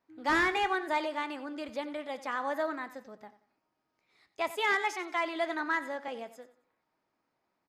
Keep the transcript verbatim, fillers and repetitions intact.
गाणे बंद झाले, गाणे. उंदीर जनरेटरच्या आवाजावर नाचत होता. त्या सिंहाला शंका आली, लग्न माझं काय ह्याचं?